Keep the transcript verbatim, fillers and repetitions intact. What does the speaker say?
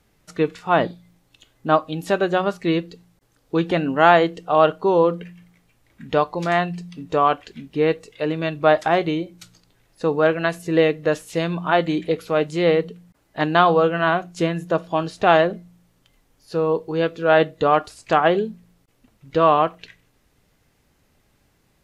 script file. Now inside the JavaScript we can write our code document.getElementById. So we're gonna select the same I D X Y Z, and now we're gonna change the font style. So we have to write dot style dot